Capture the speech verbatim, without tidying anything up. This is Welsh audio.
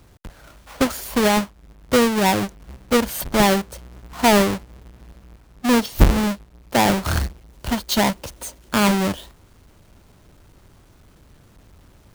Wthio, beiau, wrthblaid, how. Noethni, dewch, project, awr.